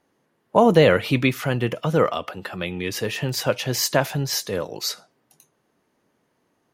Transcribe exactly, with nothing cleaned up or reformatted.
While there he befriended other up-and-coming musicians such as Stephen Stills.